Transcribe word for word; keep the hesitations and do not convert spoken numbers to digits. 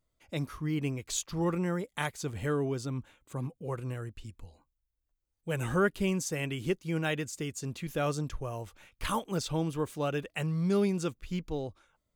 and creating extraordinary acts of heroism from ordinary people. When Hurricane Sandy hit the United States in two thousand twelve, countless homes were flooded and millions of people